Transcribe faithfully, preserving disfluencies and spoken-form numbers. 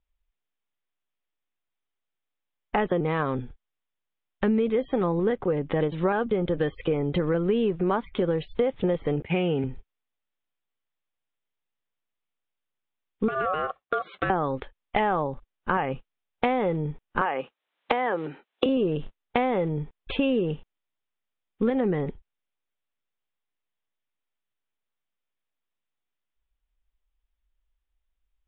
As a noun, a medicinal liquid that is rubbed into the skin to relieve muscular stiffness and pain. Spelled L I N I M E N T. Liniment.